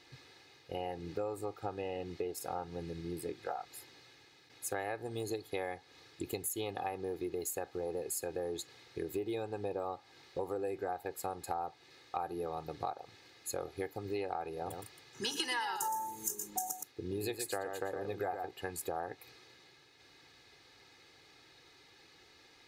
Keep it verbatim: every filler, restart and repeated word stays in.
and those will come in based on when the music drops. So I have the music here. You can see in iMovie they separate it, so there's your video in the middle, overlay graphics on top, audio on the bottom. So here comes the audio. Mikino. The music starts right when the graphic turns dark.